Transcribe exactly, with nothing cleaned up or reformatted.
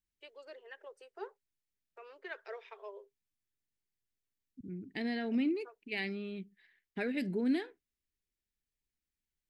في جزر هناك لطيفة، فممكن ابقى اروحها. اه. م، انا لو منك طب. يعني هروح الجونة.